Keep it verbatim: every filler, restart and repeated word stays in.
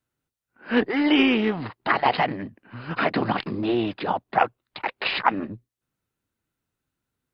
Leave, Paladin! I do not need your protection.